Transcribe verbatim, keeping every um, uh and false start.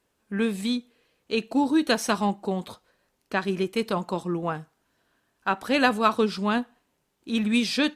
le vit et courut à sa rencontre, car il était encore loin. Après l'avoir rejoint, il lui jeta